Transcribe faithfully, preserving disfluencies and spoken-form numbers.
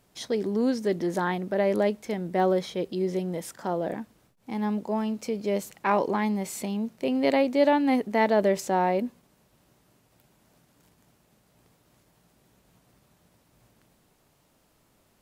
actually lose the design, but I like to embellish it using this color. And I'm going to just outline the same thing that I did on the, that other side.